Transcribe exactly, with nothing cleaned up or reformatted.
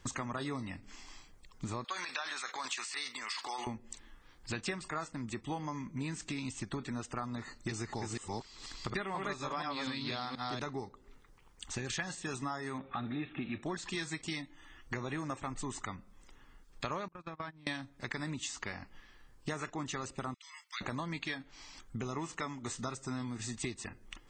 в Узком районе. Золотой медалью закончил среднюю школу. Затем с красным дипломом Минский институт иностранных языков. По первому образованию я педагог. В совершенстве знаю английский и польский языки, говорю на французском. Второе образование экономическое. Я закончил аспирантуру по экономике в Белорусском государственном университете.